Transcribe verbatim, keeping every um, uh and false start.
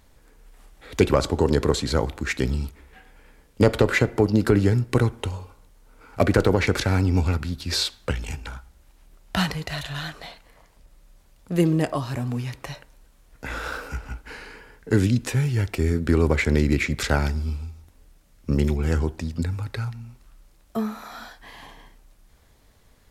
Teď vás pokorně prosí za odpuštění. Neb to vše podnikl jen proto, aby tato vaše přání mohla být i splněna. Pane Darláne, vy mne ohromujete. Víte, jaké bylo vaše největší přání minulého týdne, madam? Oh,